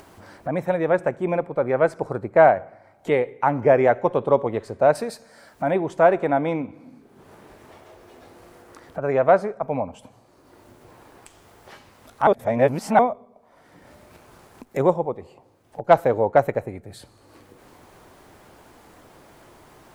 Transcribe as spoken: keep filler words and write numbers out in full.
Να μην θέλει να διαβάζει τα κείμενα που τα διαβάζει υποχρεωτικά και αγκαριακό το τρόπο για εξετάσεις, να μην γουστάρει και να μην. να τα διαβάζει από μόνος του. Θα είναι ευνησινό. Εγώ έχω αποτύχει. Ο κάθε εγώ, ο κάθε καθηγητής.